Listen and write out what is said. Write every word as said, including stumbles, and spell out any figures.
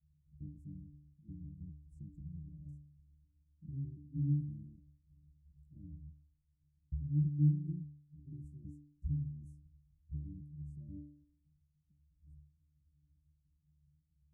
using, you know, the central Midwest. We, we know that uh, probability versus tons per acre. So